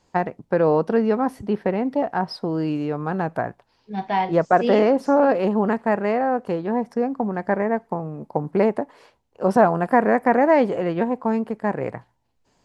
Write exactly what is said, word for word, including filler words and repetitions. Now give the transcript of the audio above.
are- pero otro idioma es diferente a su idioma natal. Natal, Y aparte de sí, eso, es una carrera que ellos estudian como una carrera con, completa. O sea, una carrera, carrera, ell- ellos escogen qué carrera.